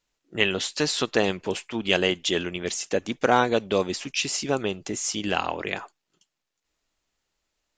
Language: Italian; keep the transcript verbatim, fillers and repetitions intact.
Nello stesso tempo studia legge all'Università di Praga dove successivamente si laurea.